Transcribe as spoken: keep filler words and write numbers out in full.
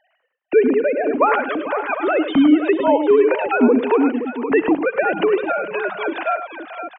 โดยมีรายงานว่าจังหวัดขับไล่ผีในโลกโดยพระธรรมมณฑลได้ถูกประกาศโดยสาธารณรัฐ